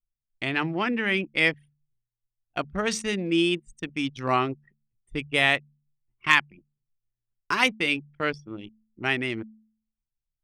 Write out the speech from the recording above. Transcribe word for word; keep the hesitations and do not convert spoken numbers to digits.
And I'm wondering if a person needs to be drunk to get happy. I think, personally, my name is